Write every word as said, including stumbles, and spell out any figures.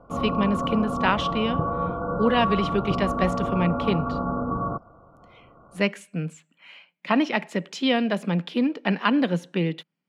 Weg meines Kindes dastehe oder will ich wirklich das Beste für mein Kind? Sechstens. Kann ich akzeptieren, dass mein Kind ein anderes Bild